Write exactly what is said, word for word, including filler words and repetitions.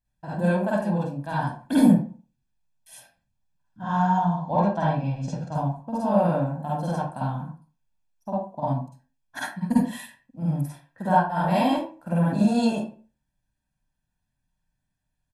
넓은 것 같아 보니까 아 어렵다 이게 이제부터 소설 남자 작가 서구권 음, 그 다음에 그러면 이